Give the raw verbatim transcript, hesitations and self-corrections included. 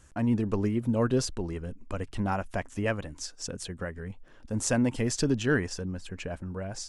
"I neither believe nor disbelieve it, but it cannot affect the evidence," said Sir Gregory. "Then send the case to the jury," said Mister Chaffanbrass.